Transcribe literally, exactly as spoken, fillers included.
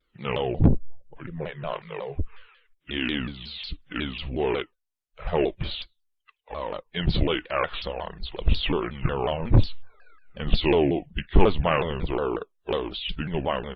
know, or you might not know, is is what helps uh, insulate axons of certain neurons. And so, because myelins are, are single myelin